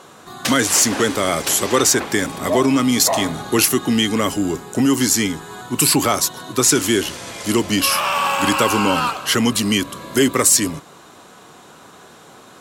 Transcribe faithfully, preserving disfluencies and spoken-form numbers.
Mais de cinquenta atos, agora setenta, agora um na minha esquina. Hoje foi comigo na rua, com meu vizinho, o do churrasco, o da cerveja. Virou bicho, gritava o nome, chamou de mito, veio pra cima.